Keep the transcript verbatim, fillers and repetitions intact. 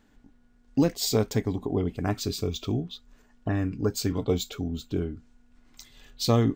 let's uh, take a look at where we can access those tools, and let's see what those tools do. So